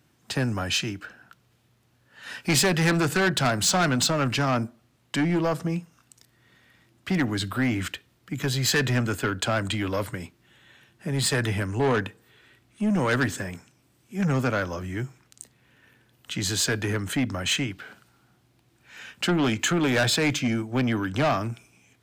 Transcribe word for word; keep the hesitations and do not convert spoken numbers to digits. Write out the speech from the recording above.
tend my sheep." He said to him the third time, "Simon, son of John, do you love me?" Peter was grieved because he said to him the third time, "Do you love me?" And he said to him, "Lord, you know everything. You know that I love you." Jesus said to him, "Feed my sheep. Truly, truly, I say to you, when you were young,